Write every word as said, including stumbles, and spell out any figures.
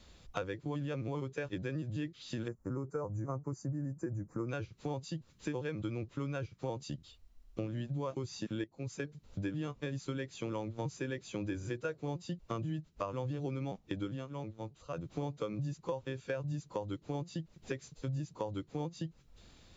Avec William Wouter et Denis Dieckx, il est l'auteur du Impossibilité du clonage quantique, théorème de non-clonage quantique. On lui doit aussi les concepts des liens et sélection langue en sélection des états quantiques induites par l'environnement et de liens langue en trad quantum discord et faire discord quantique texte discord quantique.